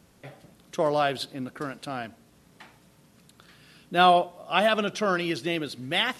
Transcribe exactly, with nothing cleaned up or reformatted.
to our lives in the current time. Now, I have an attorney. His name is Matthew